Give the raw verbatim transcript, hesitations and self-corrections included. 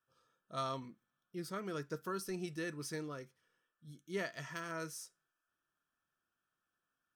Um, he was telling me like the first thing he did was saying like, yeah, it has